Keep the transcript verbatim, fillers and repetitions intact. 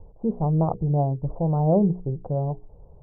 He shall not be married before my own sweet girl.